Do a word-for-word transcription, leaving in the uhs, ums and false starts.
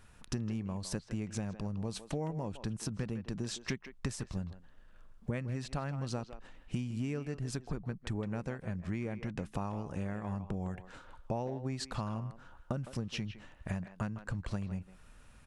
Danemo set the example and was foremost in submitting to this strict discipline. When his time was up, he yielded his equipment to another and re-entered the foul air on board, always calm, unflinching, and uncomplaining.